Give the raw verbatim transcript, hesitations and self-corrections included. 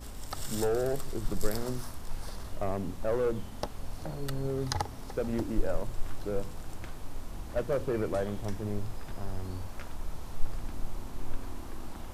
Lowell is the brand. Um, L O W E L. The, that's our favorite lighting company. Um,